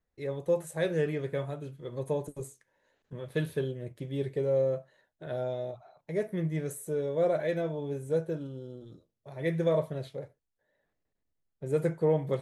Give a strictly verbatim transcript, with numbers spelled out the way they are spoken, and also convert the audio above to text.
يا بطاطس، حاجات غريبة كده، محدش بيبقى بطاطس، فلفل كبير كده، آه حاجات من دي. بس ورق عنب وبالذات ال- الحاجات دي بعرف منها شوية، بالذات الكرومب.